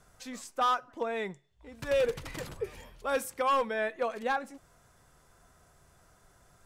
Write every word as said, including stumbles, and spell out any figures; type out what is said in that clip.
She stopped playing. He did. Let's go, man. Yo, if you haven't seen